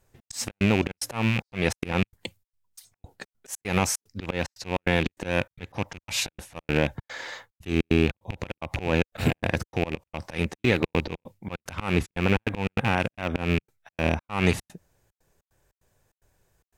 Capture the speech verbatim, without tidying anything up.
Sven Nordenstam som gäst igen. Och senast du var gäst så var det lite med kort varsel för vi hoppade på ett kol och pratade inte Lego och då var inte Hanif med. Men den här gången är även eh, Hanif